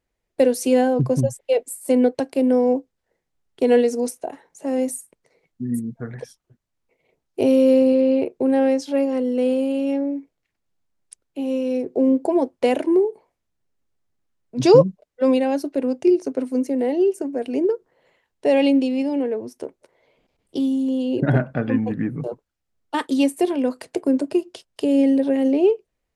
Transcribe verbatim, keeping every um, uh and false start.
pero sí he dado Ujú. cosas que se nota que no, que no les gusta, ¿sabes? Híjoles. Eh, una vez regalé eh, un como termo. Yo Ujú. lo miraba súper útil, súper funcional, súper lindo, pero al individuo no le gustó. Y porque Al era un individuo. poquito- Ah, y este reloj que te cuento que, que, que le regalé.